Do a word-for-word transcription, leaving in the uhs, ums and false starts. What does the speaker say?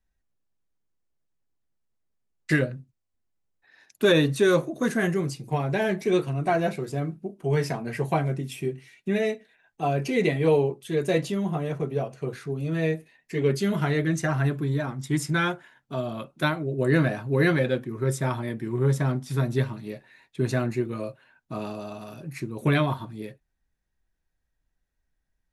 是。对，就会出现这种情况，但是这个可能大家首先不不会想的是换个地区，因为呃这一点又这个在金融行业会比较特殊，因为这个金融行业跟其他行业不一样。其实其他呃，当然我我认为啊，我认为的，比如说其他行业，比如说像计算机行业，就像这个呃这个互联网行业。